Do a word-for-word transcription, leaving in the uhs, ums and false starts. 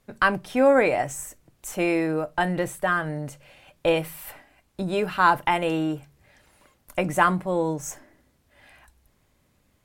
I'm curious to understand if you have any examples